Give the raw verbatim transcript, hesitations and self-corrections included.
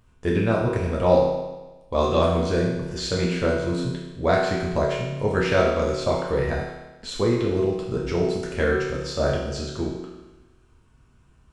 They did not look at him at all, while Don Jose, with his semi-translucent, waxy complexion, overshadowed by the soft grey hat, swayed a little to the jolts of the carriage by the side of Missus Gould.